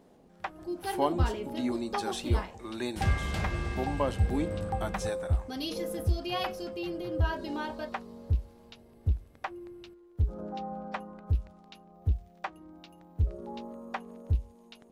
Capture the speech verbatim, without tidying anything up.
Fonts d'ionització, lents, bombes buit, etcètera. Manish Sisodia एक सौ तीन दिन बाद बीमार पड़